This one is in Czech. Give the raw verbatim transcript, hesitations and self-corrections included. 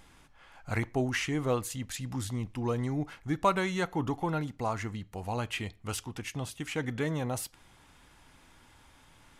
Rypouši, velcí příbuzní tuleňů, vypadají jako dokonalí plážoví povaleči, ve skutečnosti však denně naspí